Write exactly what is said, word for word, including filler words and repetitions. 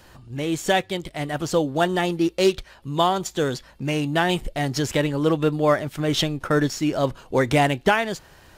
May second and episode one ninety-eight, Monsters, May ninth, and just getting a little bit more information courtesy of Organic Dinosaur.